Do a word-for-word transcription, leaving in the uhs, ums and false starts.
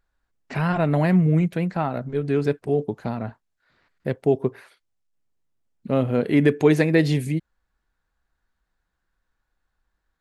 Cara, não é muito, hein, cara? Meu Deus, é pouco, cara. É pouco. Aham. E depois ainda divide.